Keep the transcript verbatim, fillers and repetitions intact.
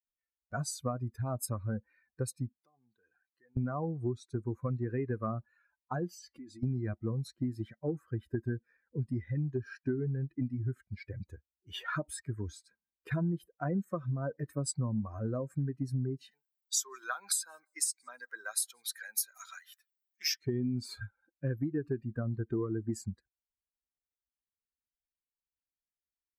Das war die Tatsache, dass die Tante genau wusste, wovon die Rede war, als Gesine Jablonski sich aufrichtete und die Hände stöhnend in die Hüften stemmte. »Ich hab's gewusst. Kann nicht einfach mal etwas normal laufen mit diesem Mädchen? So langsam ist meine Belastungsgrenze erreicht.« »Ich kenn's«, erwiderte die Tante Dorle wissend.